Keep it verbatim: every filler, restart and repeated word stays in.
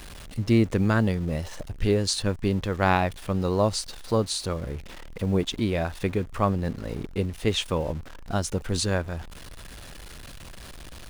Indeed, the Manu myth appears to have been derived from the lost flood story, in which Ea figured prominently in fish form as the preserver.